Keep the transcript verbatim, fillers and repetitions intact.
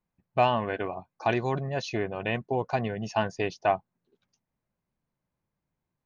バーンウェルはカリフォルニア州の連邦加入に賛成した。